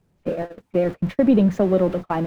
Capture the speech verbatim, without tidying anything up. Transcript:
they're, they're contributing so little to climate